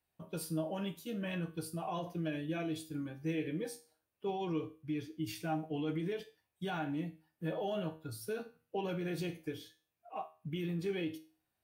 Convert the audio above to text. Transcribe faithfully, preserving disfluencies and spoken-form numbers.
noktasına on iki, M noktasına altı M yerleştirme değerimiz doğru bir işlem olabilir. Yani O noktası olabilecektir. Birinci ve ikinci